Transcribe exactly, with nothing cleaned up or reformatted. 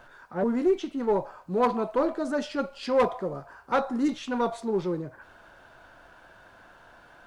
А увеличить его можно только за счет четкого, отличного обслуживания.